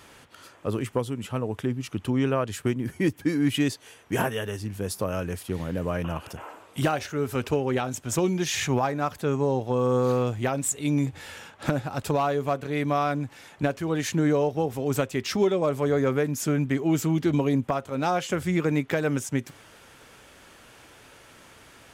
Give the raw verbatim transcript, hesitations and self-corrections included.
Also ich persönlich habe auch klebisch getuelt, ich weiß nicht, wie es bei euch ist. Wie hat ja der Silvester erlebt, Junge, in der Weihnachten? Ja, ich glaube, für Tore ganz besonders. Weihnachten war äh, ganz eng. Atwaie war Drehmann. Natürlich New York auch, wo es jetzt Schule, weil wir ja wenn sind, bei uns immer in Patronage feiern. Ich kann es mit